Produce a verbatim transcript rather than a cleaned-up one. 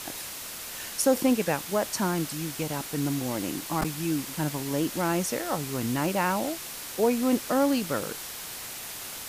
So think about, what time do you get up in the morning? Are you kind of a late riser? Are you a night owl? Or are you an early bird?